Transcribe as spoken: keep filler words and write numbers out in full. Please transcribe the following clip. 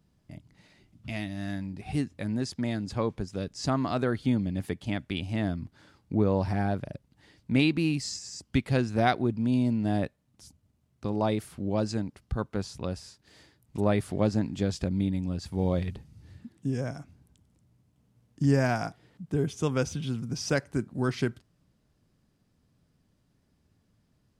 And his and this man's hope is that some other human, if it can't be him, will have it. Maybe because that would mean that the life wasn't purposeless. Life wasn't just a meaningless void. Yeah. Yeah. There are still vestiges of the sect that worshipped